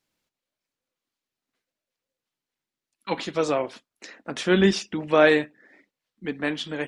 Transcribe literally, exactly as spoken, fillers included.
Okay, pass auf. Natürlich, Dubai mit Menschenrechten